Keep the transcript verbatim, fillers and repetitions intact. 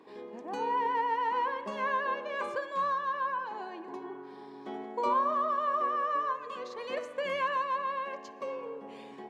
Помнишь ли встречи